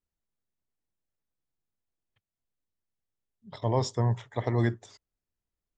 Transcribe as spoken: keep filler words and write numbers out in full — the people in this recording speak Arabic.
خلاص تمام، فكرة حلوة جدا.